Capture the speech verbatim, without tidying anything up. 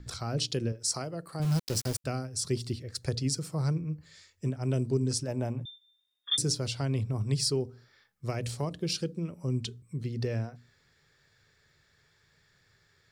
Zentralstelle Cybercrime hat. Das heißt, da ist richtig Expertise vorhanden. In anderen Bundesländern ist es wahrscheinlich noch nicht so weit fortgeschritten und wie der